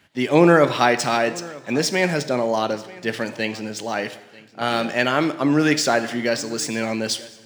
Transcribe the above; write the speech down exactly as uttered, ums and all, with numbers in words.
the owner of High Tides, and this man has done a lot of different things in his life. Um, and I'm I'm really excited for you guys to listen in on this